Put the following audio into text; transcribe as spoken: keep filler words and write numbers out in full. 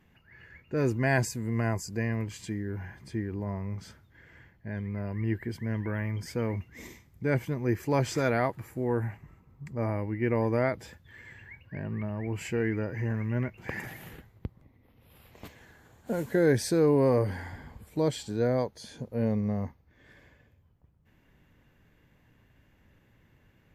does massive amounts of damage to your to your lungs and uh, mucous membrane. So definitely flush that out before uh, we get all that, and uh, we'll show you that here in a minute. Okay, so uh, flushed it out, and uh,